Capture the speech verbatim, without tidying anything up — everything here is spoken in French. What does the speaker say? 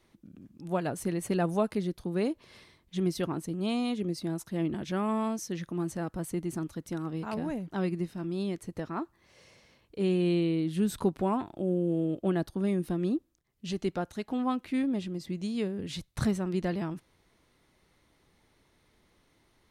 voilà, c'est, c'est la voie que j'ai trouvée. Je me suis renseignée, je me suis inscrite à une agence, j'ai commencé à passer des entretiens avec, ah ouais. euh, avec des familles, et cetera. Et jusqu'au point où on a trouvé une famille. Je n'étais pas très convaincue, mais je me suis dit, euh, j'ai très envie d'aller en